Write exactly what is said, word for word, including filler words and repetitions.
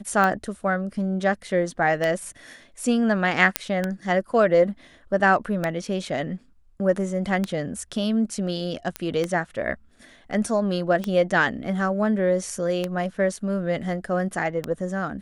sought to form conjectures by this, seeing that my action had accorded, without premeditation, with his intentions, came to me a few days after, and told me what he had done, and how wondrously my first movement had coincided with his own.